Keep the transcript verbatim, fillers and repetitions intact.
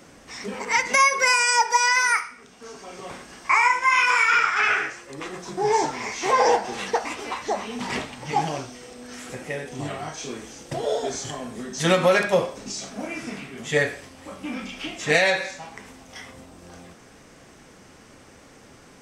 ג'ונו, בוא לפה. שב. שב.